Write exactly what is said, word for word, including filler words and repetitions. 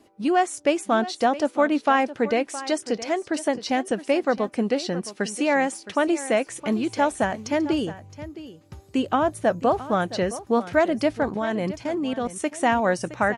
U S space launch Delta forty-five predicts just a ten percent chance of favorable conditions for C R S twenty-six and Eutelsat ten B. The odds that both launches will thread a different one in ten needles six hours apart